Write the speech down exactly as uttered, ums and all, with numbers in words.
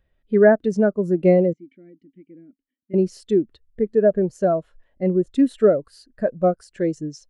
He rapped his knuckles again as he tried to pick it up. Then he stooped, picked it up himself, and with two strokes cut Buck's traces.